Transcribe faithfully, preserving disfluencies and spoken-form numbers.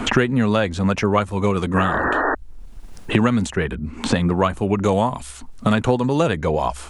Straighten your legs and let your rifle go to the ground. He remonstrated, saying the rifle would go off, and I told him to let it go off.